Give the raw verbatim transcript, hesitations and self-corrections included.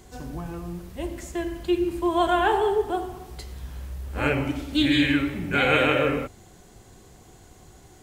Well, excepting for Albert, and he'll never